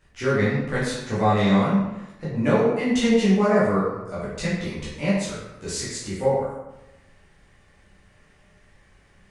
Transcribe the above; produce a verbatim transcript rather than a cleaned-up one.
Jurgen, Prince Trevannion, had no intention whatever of attempting to answer the sixty-four.